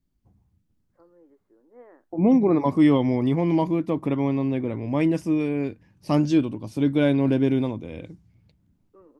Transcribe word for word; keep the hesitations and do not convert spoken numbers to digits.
寒いですよね。モンゴルの真冬はもう日本の真冬とは比べ物にならないぐらい、もうマイナスさんじゅうどとかそれぐらいのレベルなので、うんうん